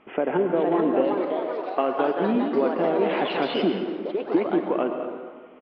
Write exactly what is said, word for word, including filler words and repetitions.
فرهنگ وان ده آزادی و تاریخ حشاشی یکی کو از